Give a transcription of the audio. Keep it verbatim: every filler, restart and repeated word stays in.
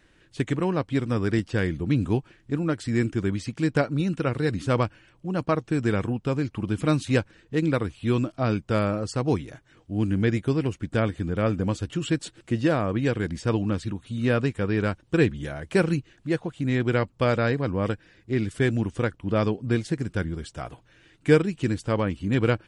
Se quebró la pierna derecha el domingo en un accidente de bicicleta mientras realizaba una parte de la ruta del Tour de Francia en la región Alta Saboya. Un médico del Hospital General de Massachusetts, que ya había realizado una cirugía de cadera previa a Kerry, viajó a Ginebra para evaluar el fémur fracturado del secretario de Estado. Kerry, quien estaba en Ginebra,